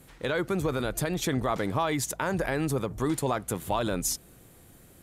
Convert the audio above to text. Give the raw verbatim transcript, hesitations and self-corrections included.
It opens with an attention-grabbing heist and ends with a brutal act of violence.